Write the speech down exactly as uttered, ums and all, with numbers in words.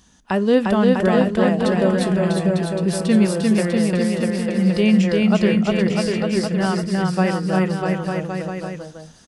I lived I on lived bread, bread, bread, those who stimulus, in danger, other, other, other, other, numb, numb, vital, vital, vital, vital, vital.